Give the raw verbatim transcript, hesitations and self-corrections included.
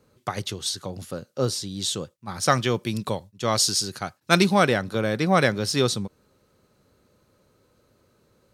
一百九十公分，二十一岁，马上就 bingo， 你就要试试看。那另外两个呢？另外两个是有什么？